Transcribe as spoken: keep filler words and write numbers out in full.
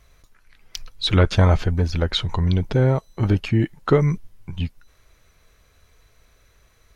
Cela tient à la faiblesse de l'action communautaire vécue comme du